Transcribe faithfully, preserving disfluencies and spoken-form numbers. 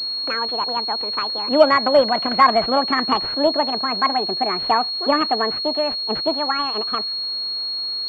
technology that we have built inside here. You will not believe what comes out of this little compact, sleek-looking appliance. By the way, you can put it on a shelf. You don't have to run speakers and speaker wire and have